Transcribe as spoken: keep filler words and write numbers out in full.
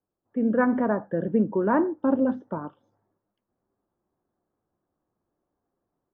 tindran caràcter vinculant per les parts.